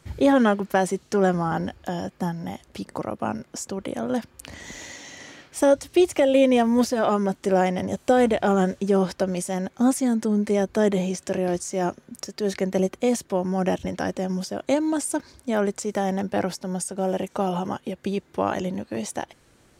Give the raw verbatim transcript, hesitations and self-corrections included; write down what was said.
Ihanaa, kun pääsit tulemaan äh, tänne Pikkuropan studiolle. Sä oot pitkän linjan museoammattilainen ja taidealan johtamisen asiantuntija, taidehistorioitsija. Sä työskentelit Espoon modernin taiteen museo Emmassa ja olit sitä ennen perustamassa Galleri Kalhama ja Piippoa, eli nykyistä